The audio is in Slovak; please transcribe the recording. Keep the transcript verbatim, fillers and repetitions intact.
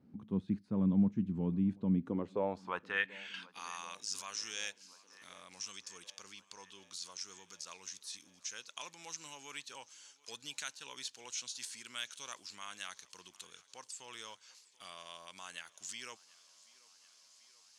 kto si chce len omočiť vody v tom e-commerceovom svete a zvažuje možno vytvoriť prvý produkt, zvažuje vôbec založiť si účet, alebo môžeme hovoriť o podnikateľovi spoločnosti, firme, ktorá už má nejaké produktové portfólio, má nejakú výrobu.